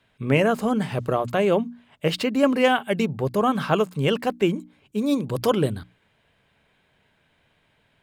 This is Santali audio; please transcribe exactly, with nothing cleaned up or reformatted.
ᱢᱮᱨᱟᱛᱷᱚᱱ ᱦᱮᱯᱨᱟᱣ ᱛᱟᱭᱚᱢ ᱥᱴᱮᱰᱤᱭᱟᱢ ᱨᱮᱭᱟᱜ ᱟᱹᱰᱤ ᱵᱚᱛᱚᱨᱟᱱ ᱦᱟᱞᱚᱛ ᱧᱮᱞ ᱠᱟᱛᱮᱧ ᱤᱧᱤᱧ ᱵᱚᱛᱚᱨ ᱞᱮᱱᱟ ᱾